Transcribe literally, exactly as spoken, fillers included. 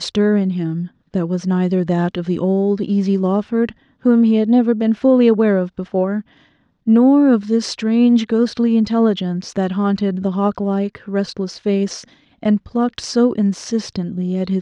stir in him that was neither that of the old, easy Lawford, whom he had never been fully aware of before, nor of this strange ghostly intelligence that haunted the hawk-like, restless face and plucked so insistently at his